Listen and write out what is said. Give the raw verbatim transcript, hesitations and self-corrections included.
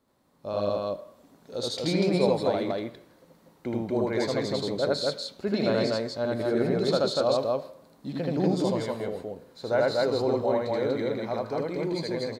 uh, uh, streams of light to portray something. So that's, that's pretty nice. And if you're into such stuff, you can do this on your phone. So that's, that's the whole point here. You have thirty-two seconds.